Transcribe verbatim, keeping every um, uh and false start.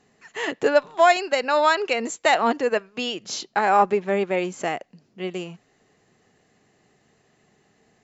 to the point that no one can step onto the beach, I- I'll be very, very sad, really.